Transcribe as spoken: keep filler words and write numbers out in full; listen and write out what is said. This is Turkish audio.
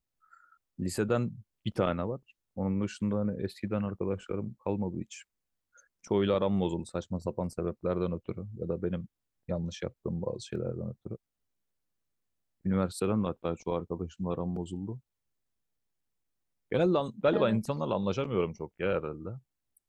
Liseden bir tane var. Onun dışında hani eskiden arkadaşlarım kalmadı hiç. Çoğuyla aram bozuldu saçma sapan sebeplerden ötürü ya da benim yanlış yaptığım bazı şeylerden ötürü. Üniversiteden de hatta çoğu arkadaşımla aram bozuldu. Genelde an- galiba Evet. insanlarla anlaşamıyorum çok ya herhalde.